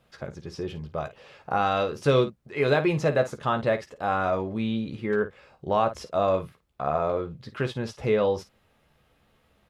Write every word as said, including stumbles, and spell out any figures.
kinds of decisions. But uh, so, you know, that being said, that's the context. Uh, we hear lots of uh, Christmas tales